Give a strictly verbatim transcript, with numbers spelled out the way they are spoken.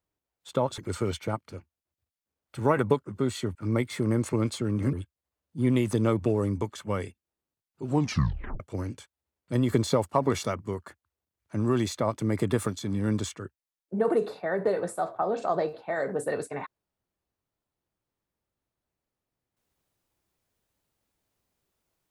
starts at the first chapter. To write a book that boosts you and makes you an influencer in your, you need the no boring books way. But once you're at that point, then you can self-publish that book and really start to make a difference in your industry. Nobody cared that it was self-published. All they cared was that it was going to happen.